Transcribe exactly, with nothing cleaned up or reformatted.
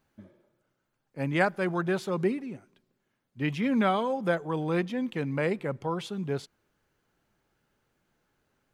and yet they were disobedient. Did you know that religion can make a person disobedient?